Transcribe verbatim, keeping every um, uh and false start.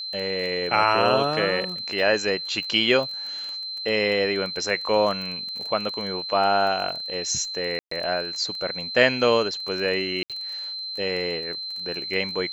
Eh, me acuerdo que, Ah, que ya desde chiquillo, eh, digo, empecé con jugando con mi papá este, al Super Nintendo, después de ahí eh, del Game Boy